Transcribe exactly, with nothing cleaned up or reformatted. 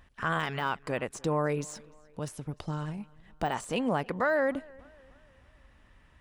"I'm not good at stories," was the reply, "but I sing like a bird."